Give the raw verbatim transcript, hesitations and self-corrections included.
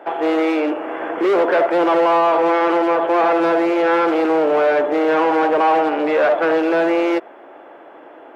ليكفر الله عنهم أسوأ الذي عملوا ويجزيهم أجرهم بأحسن الذي